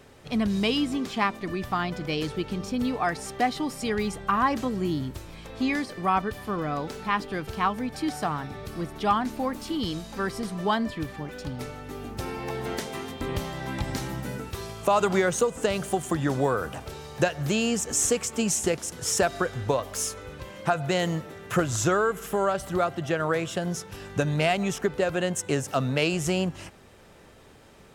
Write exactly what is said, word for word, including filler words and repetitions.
An amazing chapter we find today as we continue our special series, I Believe. Here's Robert Furrow, pastor of Calvary Tucson, with John fourteen, verses one through fourteen. Father, we are so thankful for your word, that these sixty-six separate books have been preserved for us throughout the generations. The manuscript evidence is amazing.